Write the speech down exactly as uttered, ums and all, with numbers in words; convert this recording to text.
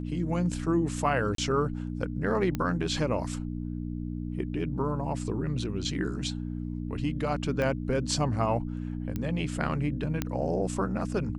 He went through fire, sir, that nearly burned his head off. It did burn off the rims of his ears, but he got to that bed somehow, and then he found he'd done it all for nothing.